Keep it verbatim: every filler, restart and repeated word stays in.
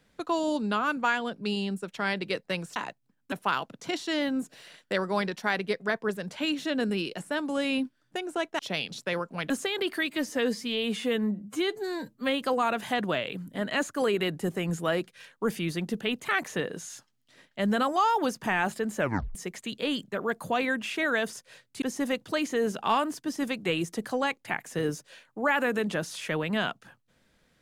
typical nonviolent means of trying to get things set. To file petitions. They were going to try to get representation in the assembly. Things like that changed. They were going to... The Sandy Creek Association didn't make a lot of headway and escalated to things like refusing to pay taxes. And then a law was passed in seventeen sixty-eight that required sheriffs to specific places on specific days to collect taxes rather than just showing up.